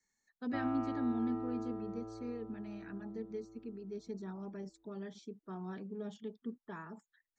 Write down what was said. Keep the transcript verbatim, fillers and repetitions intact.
তবে আমি যেটা মনে করি যে বিদেশে মানে আমাদের দেশ থেকে বিদেশে যাওয়া বা স্কলারশিপ পাওয়া এগুলো আসলে একটু টাফ।